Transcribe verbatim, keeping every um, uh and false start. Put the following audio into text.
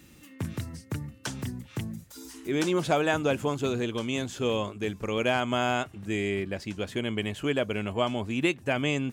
Y venimos hablando, Alfonso, desde el comienzo del programa de la situación en Venezuela, pero nos vamos directamente